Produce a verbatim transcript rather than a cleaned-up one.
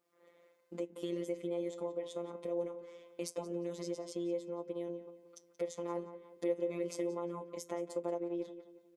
de qué les define a ellos como persona. Pero bueno, esto no sé si es así, es una opinión personal, pero creo que el ser humano está hecho para vivir